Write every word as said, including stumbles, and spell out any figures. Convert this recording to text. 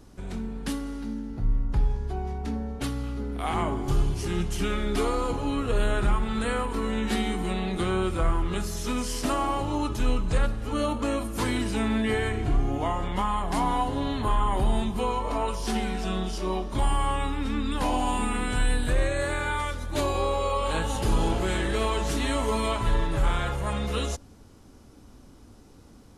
I want you to know that I'm never leaving, 'cause I miss the snow till death will be freezing. Yeah, you are my home, my home for all seasons. So come on, let's go. Let's go below zero and hide from the